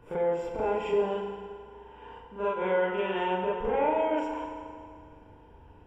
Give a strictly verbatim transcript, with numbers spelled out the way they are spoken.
First Passion, the Virgin and the Prayers.